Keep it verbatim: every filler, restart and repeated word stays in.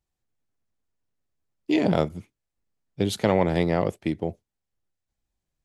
Yeah, they just kind of want to hang out with people.